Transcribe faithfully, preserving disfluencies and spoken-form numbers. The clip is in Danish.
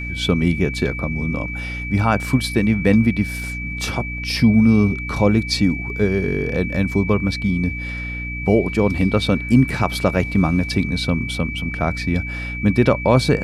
som ikke er til at komme udenom. Vi har et fuldstændig vanvittigt top-tunet kollektiv øh, af, af en fodboldmaskine, hvor Jordan Henderson indkapsler rigtig mange af tingene, som, som, som Clark siger. Men det, der også